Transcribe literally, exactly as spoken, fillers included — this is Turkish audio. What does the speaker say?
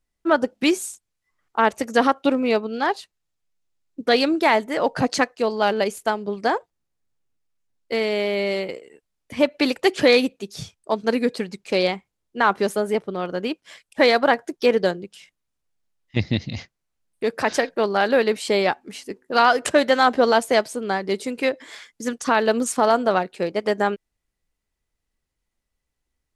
Yapmadık biz. Artık rahat durmuyor bunlar. Dayım geldi o kaçak yollarla İstanbul'da. Ee, hep birlikte köye gittik. Onları götürdük köye. Ne yapıyorsanız yapın orada deyip köye bıraktık, geri döndük. Böyle kaçak yollarla öyle bir şey yapmıştık. Ra- köyde ne yapıyorlarsa yapsınlar diyor. Çünkü bizim tarlamız falan da var köyde. Dedem